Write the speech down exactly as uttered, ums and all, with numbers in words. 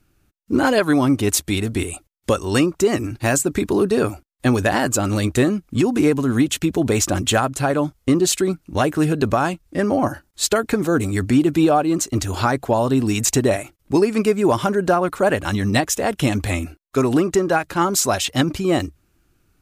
Not everyone gets B two B, but LinkedIn has the people who do. And with ads on LinkedIn, you'll be able to reach people based on job title, industry, likelihood to buy, and more. Start converting your B two B audience into high-quality leads today. We'll even give you a one hundred dollars credit on your next ad campaign. Go to linkedin.com slash MPN.